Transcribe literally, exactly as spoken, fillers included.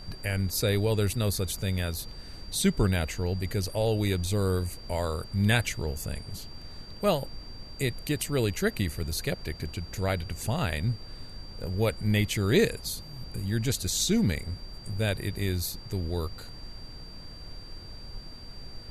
and say, well, there's no such thing as supernatural because all we observe are natural things. Well, it gets really tricky for the skeptic to, to try to define what nature is. You're just assuming that it is the work